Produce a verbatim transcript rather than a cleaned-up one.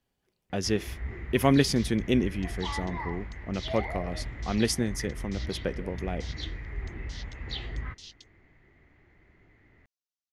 As if, if I'm listening to an interview, for example, on a podcast, I'm listening to it from the perspective of like,